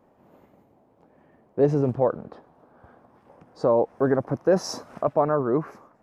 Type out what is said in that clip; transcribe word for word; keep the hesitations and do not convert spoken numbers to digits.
This is important. So we're gonna put this up on our roof.